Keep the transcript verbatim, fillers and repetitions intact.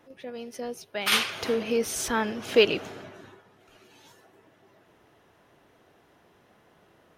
Provinces went to his son Philip.